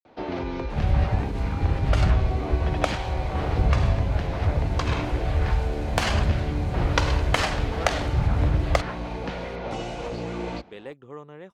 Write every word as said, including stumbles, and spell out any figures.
বেলেগ ধৰণেৰে